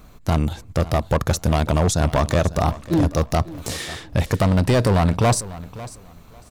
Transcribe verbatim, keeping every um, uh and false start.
tämän tota, podcastin aikana useampaa kertaa. Ja tota, ehkä tämmöinen tietynlainen klass...